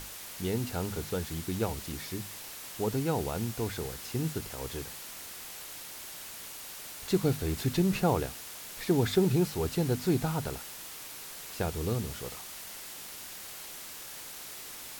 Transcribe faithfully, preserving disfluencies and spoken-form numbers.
勉强可算是一个药剂师，我的药丸都是我亲自调制的。这块翡翠真漂亮，是我生平所见的最大的了，夏杜勒诺说道。